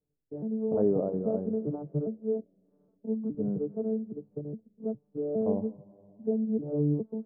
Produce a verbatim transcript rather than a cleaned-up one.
ايوه ايوه ايوه. مم. اه.